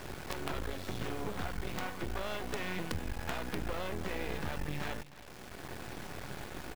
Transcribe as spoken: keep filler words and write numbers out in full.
I wish you happy, happy birthday. Happy birthday, happy, happy